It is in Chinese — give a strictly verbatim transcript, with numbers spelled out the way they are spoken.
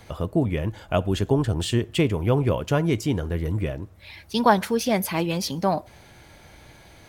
和雇员，而不是工程师这种拥有专业技能的人员。尽管出现裁员行动，